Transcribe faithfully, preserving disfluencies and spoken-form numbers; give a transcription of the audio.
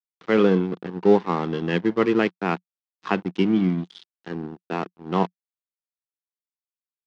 Krillin and Gohan and everybody like that had the Ginyus and that not